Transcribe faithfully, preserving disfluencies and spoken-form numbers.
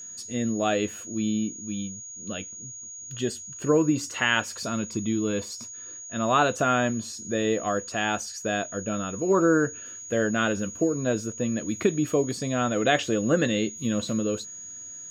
in life, we we like just throw these tasks on a to-do list, and a lot of times they are tasks that are done out of order. They're not as important as the thing that we could be focusing on that would actually eliminate, you know, some of those.